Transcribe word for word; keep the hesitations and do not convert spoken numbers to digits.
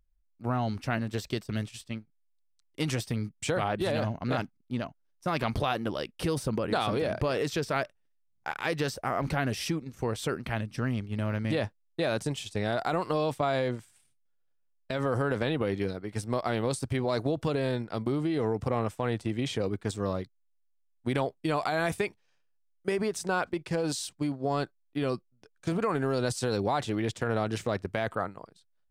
realm, trying to just get some interesting, interesting sure. vibes. Yeah, you know, yeah, I'm yeah. not, you know, it's not like I'm plotting to like kill somebody. No, or something, yeah. But it's just I, I just I'm kind of shooting for a certain kind of dream. You know what I mean? Yeah, yeah. That's interesting. I, I don't know if I've ever heard of anybody do that because mo I mean most of the people like we'll put in a movie or we'll put on a funny T V show because we're like we don't, you know, and I think maybe it's not because we want, you know, because we don't even really necessarily watch it. We just turn it on just for like the background noise.